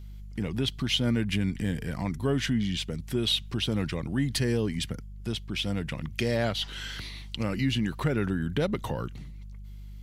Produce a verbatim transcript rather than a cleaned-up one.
you know, this percentage in, in on groceries, you spent this percentage on retail, you spent this percentage on gas, uh, using your credit or your debit card.